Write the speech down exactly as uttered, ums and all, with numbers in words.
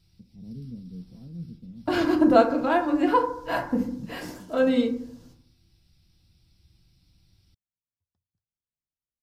너 아까 그거 알못이야? 아니